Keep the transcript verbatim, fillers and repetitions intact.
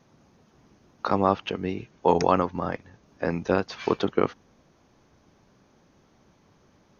Come after me or one of mine, and that photograph